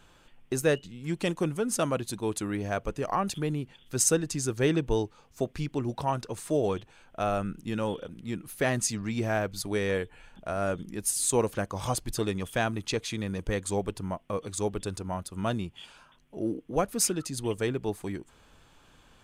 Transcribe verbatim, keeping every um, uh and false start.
is that you can convince somebody to go to rehab, but there aren't many facilities available for people who can't afford, um, you know, you know, fancy rehabs where um, it's sort of like a hospital and your family checks you in and they pay exorbitant, uh, exorbitant amounts of money. What facilities were available for you?